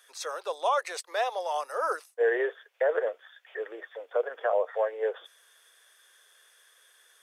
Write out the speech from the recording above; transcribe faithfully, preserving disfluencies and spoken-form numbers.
concerned, the largest mammal on Earth. There is evidence, at least in Southern California, of